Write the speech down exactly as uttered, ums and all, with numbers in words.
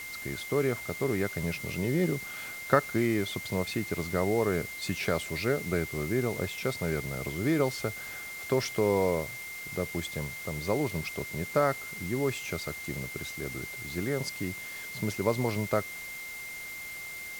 история, в которую я, конечно же, не верю, как и, собственно, во все эти разговоры сейчас уже, до этого верил, а сейчас, наверное, разуверился в то, что, допустим, там с Залужным что-то не так, его сейчас активно преследует Зеленский. В смысле, возможно, так